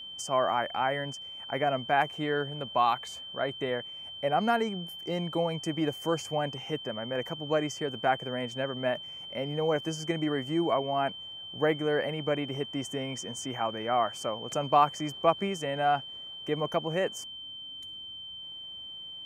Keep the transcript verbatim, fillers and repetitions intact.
S R I irons. I got them back here in the box right there. And I'm not even going to be the first one to hit them. I met a couple buddies here at the back of the range, never met. And you know what, if this is gonna be a review, I want regular anybody to hit these things and see how they are. So let's unbox these puppies and uh, give them a couple hits.